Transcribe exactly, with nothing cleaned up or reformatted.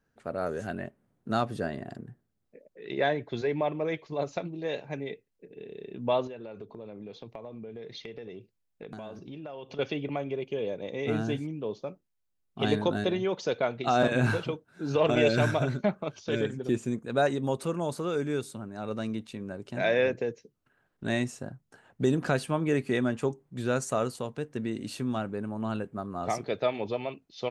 var abi hani ne yapacaksın yani? Yani Kuzey Marmara'yı kullansan bile hani e, bazı yerlerde kullanabiliyorsun falan, böyle şeyde değil. E, Ha, Bazı illa o trafiğe girmen gerekiyor yani. E, en ha, zengin de olsan, aynen helikopterin aynen. yoksa kanka Aynen. İstanbul'da çok zor bir yaşam var. Aynen. Onu Evet söyleyebilirim. kesinlikle. Ben motorun olsa da ölüyorsun hani aradan geçeyim derken. Evet, evet. Neyse. Benim kaçmam gerekiyor hemen. Çok güzel sarı sohbet de bir işim var benim onu halletmem lazım. Kanka tamam, o zaman